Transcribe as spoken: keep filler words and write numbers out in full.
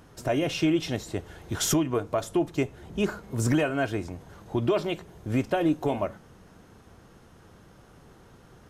Настоящие личности, их судьбы, поступки, их взгляды на жизнь. Художник Виталий Комар.